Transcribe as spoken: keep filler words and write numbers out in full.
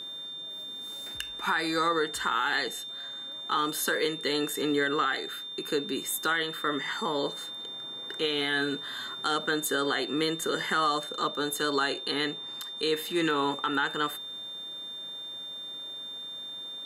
prioritize um, certain things in your life. It could be starting from health and up until like mental health, up until like, and if you know, I'm not gonna